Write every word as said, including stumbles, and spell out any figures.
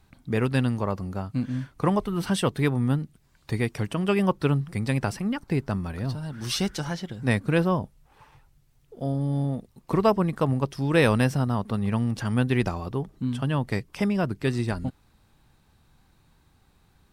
매료되는 거라든가 음, 음. 그런 것들도 사실 어떻게 보면 되게 결정적인 것들은 굉장히 다 생략돼 있단 말이에요. 그렇죠. 무시했죠 사실은. 네, 그래서 어 그러다 보니까 뭔가 둘의 연애사나 어떤 이런 장면들이 나와도 음. 전혀 이렇게 케미가 느껴지지 않는. 어.